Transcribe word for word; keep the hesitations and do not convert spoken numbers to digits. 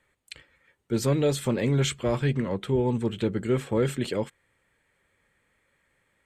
Besonders von englischsprachigen Autoren wurde der Begriff häufig auch